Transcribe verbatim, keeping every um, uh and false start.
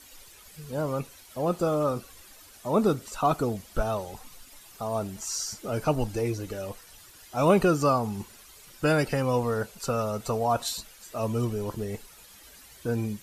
Yeah, man. I went to I went to Taco Bell on a couple days ago. I went because um Bennett came over to to watch a movie with me. Then